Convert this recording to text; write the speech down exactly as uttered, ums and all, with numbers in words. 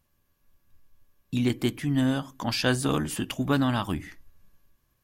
Il était une heure quand Chazolles se trouva dans la rue.